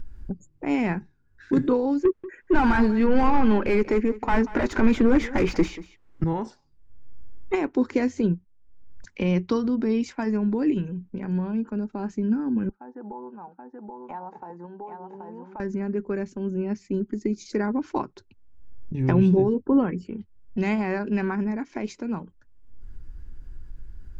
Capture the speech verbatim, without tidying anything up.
É, o doze. Não, mas de um ano ele teve quase praticamente duas festas. Nossa. É, porque assim, é, todo mês fazia um bolinho. Minha mãe, quando eu falava assim, não, mãe, não fazer bolo não, fazer bolo não. Ela fazia um bolinho, ela fazia, fazia uma decoraçãozinha simples e a gente tirava foto. Justo. É um bolo pulante, né? Era, mas não era festa, não.